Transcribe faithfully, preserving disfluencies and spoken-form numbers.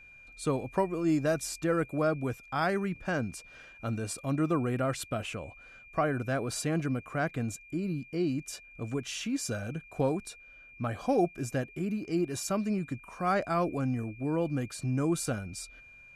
So appropriately, that's Derek Webb with I Repent on this Under the Radar special. Prior to that was Sandra McCracken's eighty-eight, of which she said, quote, "My hope is that eighty-eight is something you could cry out when your world makes no sense.